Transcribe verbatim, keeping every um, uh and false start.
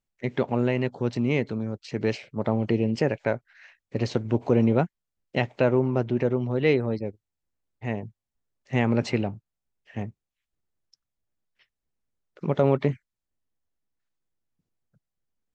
একটু অনলাইনে খোঁজ নিয়ে তুমি হচ্ছে বেশ মোটামুটি রেঞ্জের একটা রিসোর্ট বুক করে নিবা। একটা রুম বা দুইটা রুম হইলেই হয়ে যাবে। হ্যাঁ, হ্যাঁ আমরা ছিলাম। হ্যাঁ, মোটামুটি।